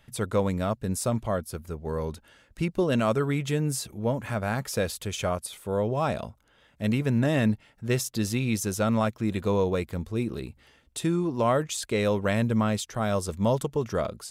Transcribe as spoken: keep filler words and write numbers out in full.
are going up in some parts of the world, people in other regions won't have access to shots for a while. And even then, this disease is unlikely to go away completely. Two large-scale randomized trials of multiple drugs,